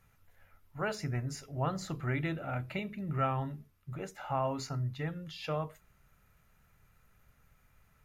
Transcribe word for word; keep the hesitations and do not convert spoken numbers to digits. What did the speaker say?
Residents once operated a camping ground, guest house and gem shop.